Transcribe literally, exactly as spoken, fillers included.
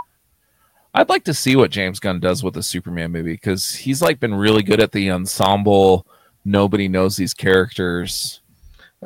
I'd like to see what James Gunn does with a Superman movie, because he's like been really good at the ensemble. Nobody knows these characters.